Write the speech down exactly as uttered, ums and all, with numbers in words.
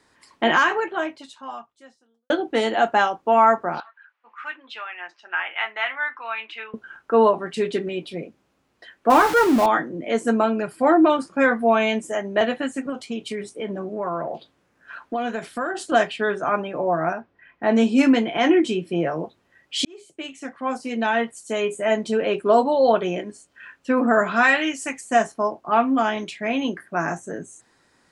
And I would like to talk just a little bit about Barbara, who couldn't join us tonight, and then we're going to go over to Dimitri. Barbara Martin is among the foremost clairvoyants and metaphysical teachers in the world. One of the first lecturers on the aura and the human energy field, she speaks across the United States and to a global audience through her highly successful online training classes.